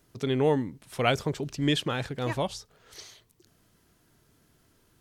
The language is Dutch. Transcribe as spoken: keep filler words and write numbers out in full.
een enorm vooruitgangsoptimisme eigenlijk aan ja. vast.